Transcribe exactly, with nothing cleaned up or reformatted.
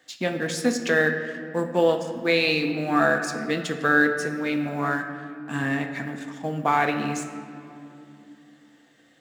younger sister were both way more sort of introverts and way more uh, kind of homebodies.